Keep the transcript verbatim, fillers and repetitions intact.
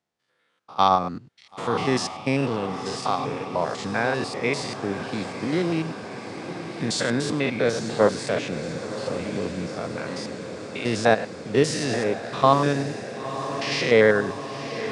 um, for his handling of this topic, Mark, and that is basically he really concerns me because for the session, so he will be on that, is that this is a common shared